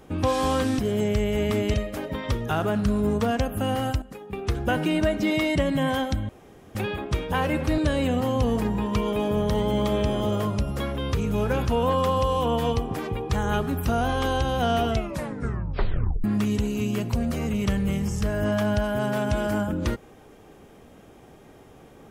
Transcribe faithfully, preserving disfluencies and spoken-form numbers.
onde abantu barapfa bakibagirana ariko nayo ihoraho ntabwo ipfa mbiriye kongera neza